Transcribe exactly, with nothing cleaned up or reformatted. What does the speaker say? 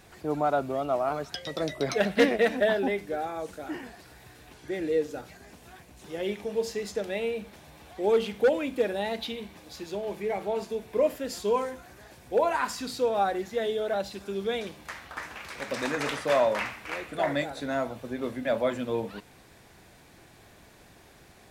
seu Maradona lá, mas tá tranquilo. É, legal, cara. Beleza. E aí com vocês também, hoje com a internet, vocês vão ouvir a voz do professor Horácio Soares. E aí, Horácio, tudo bem? Opa, beleza, pessoal? Aí, finalmente, tá, né, vou poder ouvir minha voz de novo.